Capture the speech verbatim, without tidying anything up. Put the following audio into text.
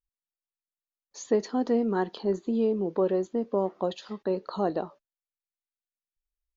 ستاد مرکزی مبارزه با قاچاق کالا